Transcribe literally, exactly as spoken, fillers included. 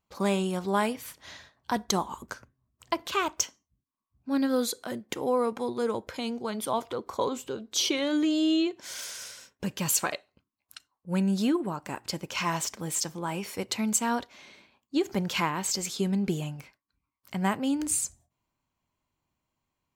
play of life, a dog, a cat, one of those adorable little penguins off the coast of Chile. But guess what? When you walk up to the cast list of life, it turns out you've been cast as a human being. And that means